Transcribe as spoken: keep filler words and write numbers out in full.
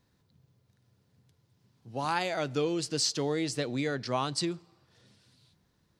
Why are those the stories that we are drawn to?